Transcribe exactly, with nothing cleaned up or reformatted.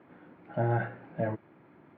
Ah, there we go.